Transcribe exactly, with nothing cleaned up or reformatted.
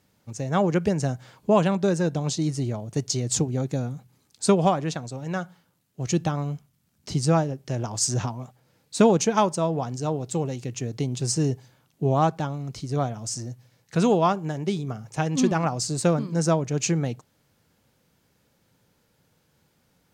然后我就变成我好像对这个东西一直有在接触，有一个，所以我后来就想说，哎，那我去当体制外的老师好了。所以我去澳洲玩之后，我做了一个决定，就是我要当体制外老师。可是我要能力嘛，才能去当老师，嗯、所以我那时候我就去美国。